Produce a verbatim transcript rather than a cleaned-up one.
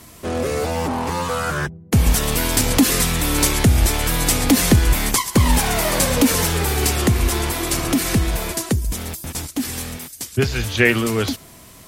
This is Jay Lewis.